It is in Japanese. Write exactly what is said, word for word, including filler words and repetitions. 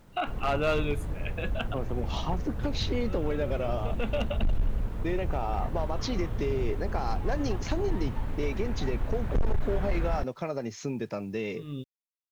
あるあるですね。もう恥ずかしいと思いながら。で、なんか、まあ、街に出て、なんか、何人、さんにんで行って、現地で高校の後輩があのカナダに住んでたんで、うん